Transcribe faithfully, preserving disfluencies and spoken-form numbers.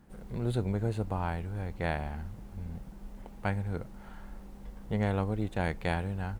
รู้สึกไม่ค่อยสบายด้วยแกไปกันเถอะยังไงเราก็ดีใจแกด้วยนะ